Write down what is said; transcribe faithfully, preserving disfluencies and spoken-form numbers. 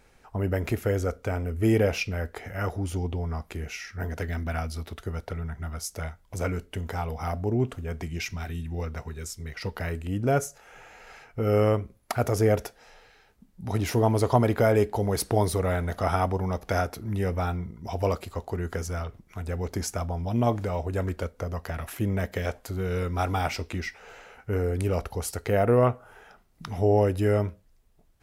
amiben kifejezetten véresnek, elhúzódónak és rengeteg emberáldozatot követelőnek nevezte az előttünk álló háborút, hogy eddig is már így volt, de hogy ez még sokáig így lesz. Hát azért, hogy is fogalmazok, Amerika elég komoly szponzora ennek a háborúnak, tehát nyilván, ha valakik, akkor ők ezzel nagyjából tisztában vannak, de ahogy említetted, akár a finneket, már mások is nyilatkoztak erről, hogy